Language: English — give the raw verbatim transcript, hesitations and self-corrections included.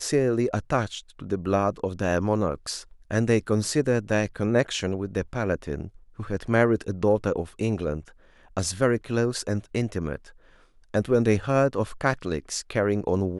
sincerely attached to the blood of their monarchs, and they considered their connection with the Palatine, who had married a daughter of England, as very close and intimate, and when they heard of Catholics carrying on